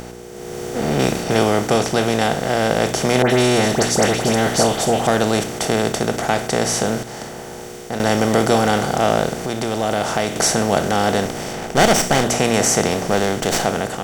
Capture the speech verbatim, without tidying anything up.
you know, we're both living a, a community and just dedicating ourselves wholeheartedly to, to the practice. And and I remember going on, uh, we do a lot of hikes and whatnot, and a lot of spontaneous sitting, whether just having a conversation